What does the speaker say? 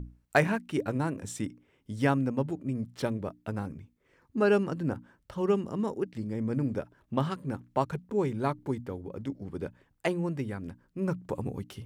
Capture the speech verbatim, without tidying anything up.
ꯑꯩꯍꯥꯛꯀꯤ ꯑꯉꯥꯡ ꯑꯁꯤ ꯌꯥꯝꯅ ꯃꯕꯨꯛꯅꯤꯡ ꯆꯪꯕ ꯑꯉꯥꯡꯅꯤ, ꯃꯔꯝ ꯑꯗꯨꯅ ꯊꯧꯔꯝ ꯑꯃ ꯎꯠꯂꯤꯉꯩ ꯃꯅꯨꯡꯗ ꯃꯍꯥꯛꯅ ꯄꯥꯈꯠꯄꯣꯏ-ꯂꯥꯛꯄꯣꯏ ꯇꯧꯕ ꯑꯗꯨ ꯎꯕꯗ ꯑꯩꯉꯣꯟꯗ ꯌꯥꯝꯅ ꯉꯛꯄ ꯑꯃ ꯑꯣꯏꯈꯤ ꯫